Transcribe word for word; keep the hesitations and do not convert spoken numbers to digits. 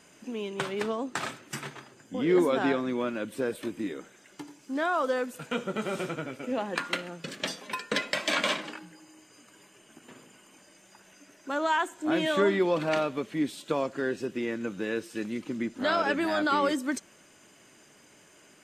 Me and you, Evil. What you are that? The only one obsessed with you. No, they're... God damn. My last meal... I'm sure you will have a few stalkers at the end of this, and you can be proud. No, everyone and happy. Always...